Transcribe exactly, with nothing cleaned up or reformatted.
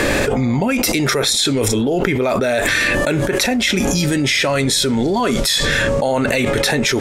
that might interest some of the lore people out there and potentially even shine some light on a potential